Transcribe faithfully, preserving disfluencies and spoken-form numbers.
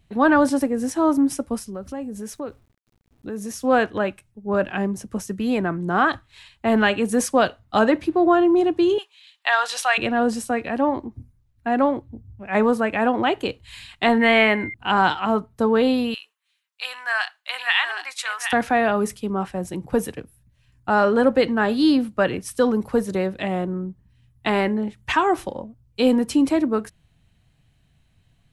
one, I was just like, is this how I'm supposed to look like? Is this what, is this what, like, what I'm supposed to be and I'm not? And, like, is this what other people wanted me to be? And I was just like, and I was just like, I don't, I don't, I was like, I don't like it. And then uh, I'll, the way in the, in the animated show, Starfire always came off as inquisitive. A little bit naive, but it's still inquisitive and and powerful. In the Teen Titans books,